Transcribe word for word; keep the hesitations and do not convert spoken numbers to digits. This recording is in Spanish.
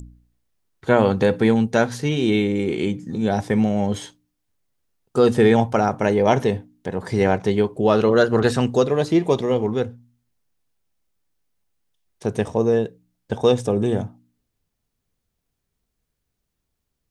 Claro, te pillo un taxi y, y hacemos, coincidimos para, para llevarte. Pero es que llevarte yo cuatro horas, porque son cuatro horas ir, cuatro horas volver. O sea, te jode, te jodes todo el día.